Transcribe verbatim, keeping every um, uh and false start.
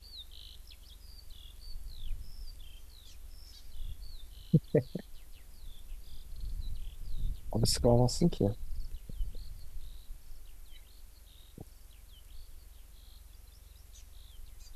Abi sıkamazsın ki.